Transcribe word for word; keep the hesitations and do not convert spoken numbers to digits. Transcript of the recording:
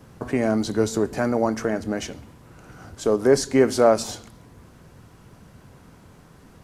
R P Ms, it goes through a ten to one transmission. So this gives us